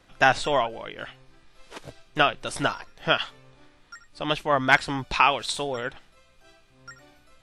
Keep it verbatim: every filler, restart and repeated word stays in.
That Sora warrior. No, it does not. Huh. So much for a maximum power sword.